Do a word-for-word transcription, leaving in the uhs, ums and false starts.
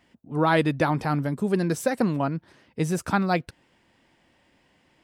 ride at downtown Vancouver. And then the second one is this kind of like